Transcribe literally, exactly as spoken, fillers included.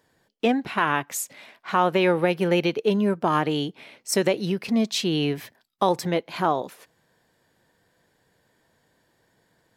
impacts how they are regulated in your body so that you can achieve ultimate health.